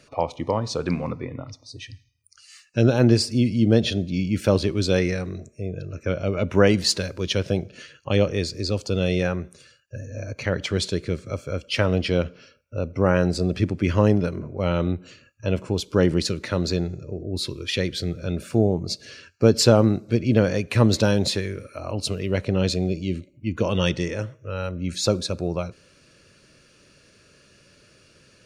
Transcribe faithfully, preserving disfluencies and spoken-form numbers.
passed you by. So I didn't want to be in that position. And and this, you, you mentioned you, you felt it was a um, you know like a, a brave step, which I think is is often a um, a characteristic of of, of challenger uh, brands and the people behind them. Um, and of course, bravery sort of comes in all sorts of shapes and, and forms. But um, but you know, it comes down to ultimately recognizing that you've you've got an idea, um, you've soaked up all that